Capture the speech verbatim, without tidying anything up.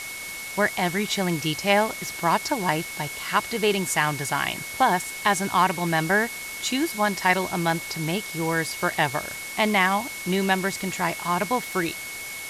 where every chilling detail is brought to life by captivating sound design. Plus, as an Audible member, choose one title a month to make yours forever. And now, new members can try Audible free